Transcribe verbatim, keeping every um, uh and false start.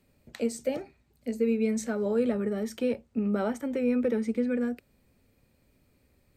Este es de Vivienne Savoy, la verdad es que va bastante bien, pero sí que es verdad que